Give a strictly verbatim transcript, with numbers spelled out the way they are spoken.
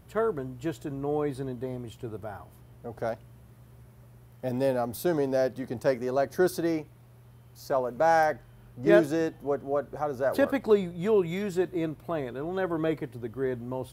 turbine, just a noise and a damage to the valve. Okay. And then I'm assuming that you can take the electricity, sell it back, use yep. it. What? What? How does that Typically, work? Typically, you'll use it in plant. It'll never make it to the grid most